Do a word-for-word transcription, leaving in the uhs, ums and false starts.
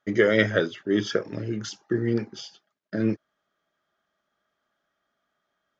Nigeria has recently experienced an